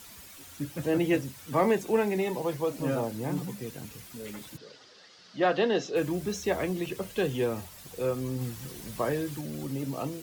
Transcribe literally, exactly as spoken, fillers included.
Wenn ich jetzt, war mir jetzt unangenehm, aber ich wollte es nur ja. sagen, ja? Okay, danke. Ja, Dennis, du bist ja eigentlich öfter hier, ähm, weil du nebenan